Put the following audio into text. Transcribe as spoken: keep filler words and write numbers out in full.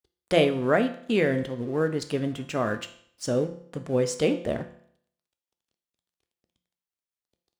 Stay right here until the word is given to charge. So the boy stayed there.